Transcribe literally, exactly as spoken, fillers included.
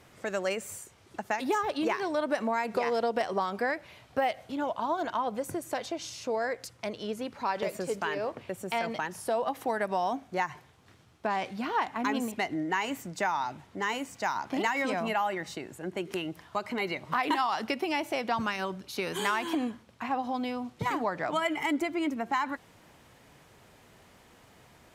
for the lace effect? Yeah, you yeah. need a little bit more. I'd go yeah. a little bit longer. But, you know, all in all, this is such a short and easy project this is to fun. do. This is and so fun. so affordable. Yeah. But, yeah, I mean... I'm smitten. Nice job. Nice job. And now you're you. looking at all your shoes and thinking, what can I do? I know. Good thing I saved all my old shoes. Now I can I have a whole new yeah. shoe wardrobe. Well, and, and dipping into the fabric...